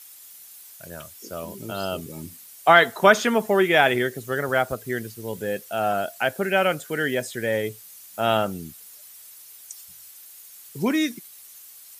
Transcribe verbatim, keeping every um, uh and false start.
I know. So, um, all right. Question before we get out of here, because we're going to wrap up here in just a little bit. Uh, I put it out on Twitter yesterday. Um, who do you